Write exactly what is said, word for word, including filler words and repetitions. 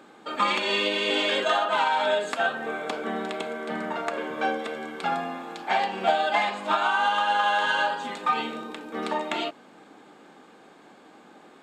Be the bystander, and the next time you feel